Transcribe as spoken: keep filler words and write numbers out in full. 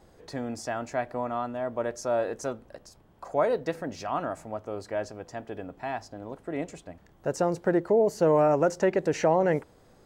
tune soundtrack going on there, but it's a, it's a, it's quite a different genre from what those guys have attempted in the past, and it looks pretty interesting. That sounds pretty cool. So uh, let's take it to Sean and